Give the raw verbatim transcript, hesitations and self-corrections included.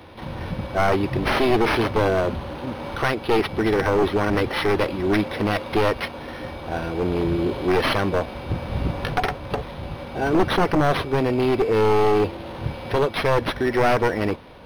Uh, you can see this is the crankcase breather hose. You want to make sure that you reconnect it uh, when you reassemble. Uh, looks like I'm also going to need a Phillips head screwdriver and a